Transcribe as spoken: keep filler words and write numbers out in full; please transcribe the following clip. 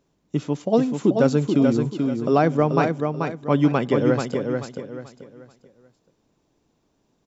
If a falling fruit doesn't kill you, a live round might, or you might get arrested.